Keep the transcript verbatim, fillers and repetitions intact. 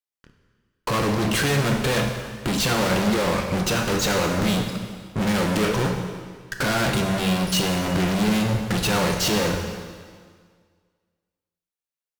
Kono bucwe matek pi cawa aryo macake cawa abic me odiko ka ing'eng ceng riyeny pi cawa acel.